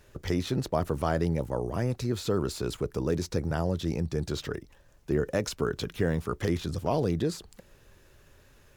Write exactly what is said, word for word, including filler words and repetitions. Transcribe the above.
for patients by providing a variety of services with the latest technology in dentistry. They are experts at caring for patients of all ages.